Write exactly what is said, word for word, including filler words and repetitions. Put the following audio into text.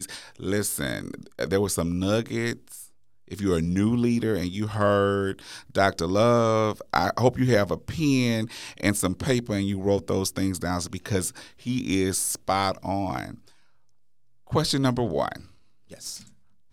Listen, there were some nuggets. If you're a new leader and you heard Doctor Love, I hope you have a pen and some paper and you wrote those things down because he is spot on. Question number one. Yes.